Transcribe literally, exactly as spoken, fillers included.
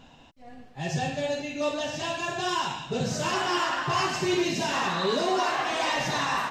S M K Negeri dua belas Jakarta bersama pasti bisa luar biasa.